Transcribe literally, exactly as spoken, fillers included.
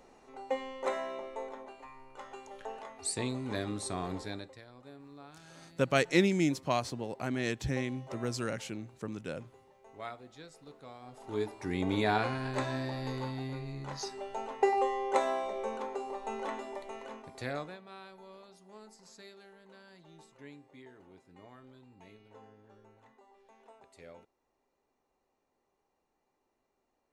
Sing them songs and I tell them lies. That by any means possible I may attain the resurrection from the dead. While they just look off with dreamy eyes. I tell them I was once a sailor and I used to drink beer with Norman Mailer. I tell them